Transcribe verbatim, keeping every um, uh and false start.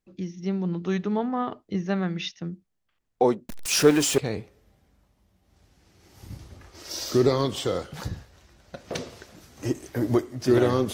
izleyeyim bunu. Duydum ama izlememiştim. O şöyle söyleyeyim. Okay. Good answer. Good answer.